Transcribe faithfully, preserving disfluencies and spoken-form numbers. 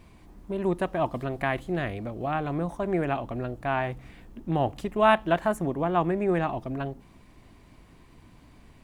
ไม่รู้จะไปออกกำลังกายที่ไหนแบบว่าเราไม่ค่อยมีเวลาออกกำลังกายหมอคิดว่าแล้วถ้าสมมติว่าเราไม่มีเวลาออกกำลัง